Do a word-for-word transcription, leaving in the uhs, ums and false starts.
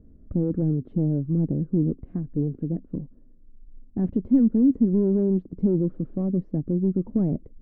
played round the chair of Mother, who looked happy and forgetful. After Temperance had rearranged the table for Father's supper, we were quiet.